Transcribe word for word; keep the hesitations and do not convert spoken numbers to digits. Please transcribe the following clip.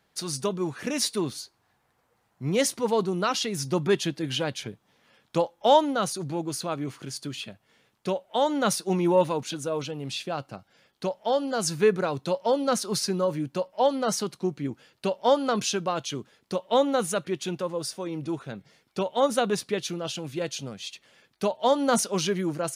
co zdobył Chrystus, nie z powodu naszej zdobyczy tych rzeczy. To On nas ubłogosławił w Chrystusie. To On nas umiłował przed założeniem świata. To On nas wybrał, to On nas usynowił, to On nas odkupił, to On nam przebaczył, to On nas zapieczętował swoim duchem, to On zabezpieczył naszą wieczność, to On nas ożywił wraz